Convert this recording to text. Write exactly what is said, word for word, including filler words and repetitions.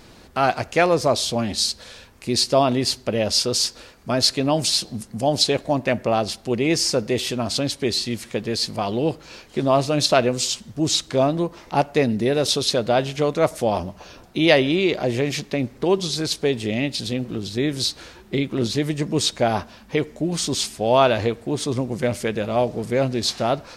aquelas ações que estão ali expressas, mas que não vão ser contempladas por essa destinação específica desse valor, que nós não estaremos buscando atender a sociedade de outra forma. E aí a gente tem todos os expedientes, inclusive, inclusive de buscar recursos fora, recursos no governo federal, governo do estado,